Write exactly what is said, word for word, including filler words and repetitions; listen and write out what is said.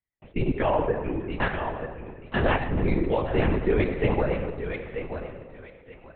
These guys are doing these guys are doing and that's what they were doing, they were doing, they were doing.